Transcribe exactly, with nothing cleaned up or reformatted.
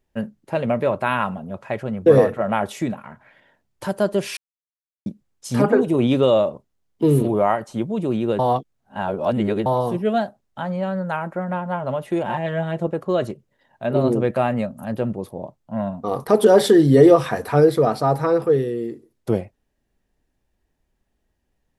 嗯，它里面比较大嘛，你要开车你不知道这对，儿那儿去哪儿，它它这是几它这步就一个服务嗯员儿几步就一个哦啊，然后你就给随哦时问啊，你要是哪儿这儿那儿那儿怎么去？哎，人还特别客气，哎，弄得特别嗯干净，哎，真不错。嗯，啊，它主要是也有海滩是吧？沙滩会对